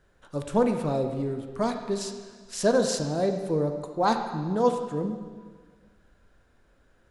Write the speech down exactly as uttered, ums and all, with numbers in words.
of twenty-five years' practice set aside for a quack nostrum